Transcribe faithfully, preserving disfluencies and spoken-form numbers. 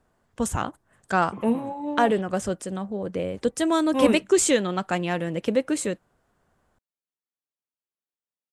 ぽさがおあるのー。がそっちの方で、どっちもあのケはい。ベック州の中にあるんで、ケベック州